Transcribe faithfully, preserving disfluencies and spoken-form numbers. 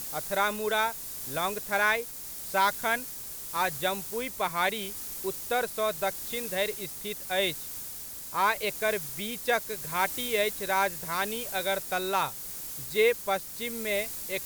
अथरामुरा, लॉन्गथराइ, शाखन आ जम्पुइ पहाड़ी उत्तर सँ दक्षिण धरि स्थित अछि आ एकर बीचक घाटी अछि राजधानी अगरतला जे पच्छिममे